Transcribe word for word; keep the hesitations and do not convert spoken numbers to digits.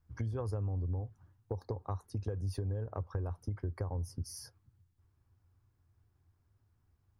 Plusieurs amendements portant article additionnel après l'article quarante-six.